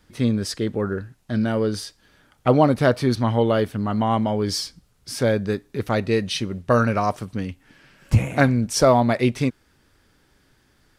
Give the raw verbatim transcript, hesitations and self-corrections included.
the skateboarder. And that was, I wanted tattoos my whole life. And my mom always said that if I did, she would burn it off of me. Damn. And so on my eighteenth,